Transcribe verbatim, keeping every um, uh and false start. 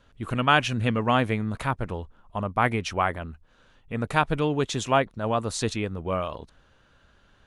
You can imagine him arriving in the capital on a baggage wagon, in the capital which is like no other city in the world.